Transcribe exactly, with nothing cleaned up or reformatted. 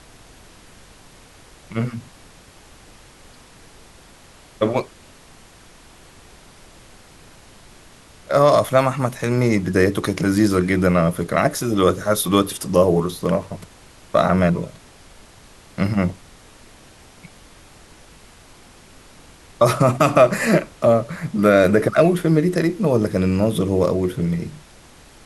مم. طب و- اه افلام احمد حلمي بدايته كانت لذيذه جدا على فكره، عكس دلوقتي، حاسه دلوقتي في تدهور الصراحه في اعماله يعني. مهم. اه ده ده كان اول فيلم ليه تقريبا، ولا كان الناظر هو اول فيلم ليه؟